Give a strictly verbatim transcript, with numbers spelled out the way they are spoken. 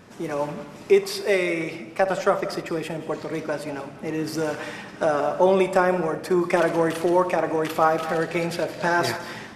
You know, it's a catastrophic situation in Puerto Rico, as you know. It is the uh, only time where two Category four, Category five hurricanes have passed. Yeah.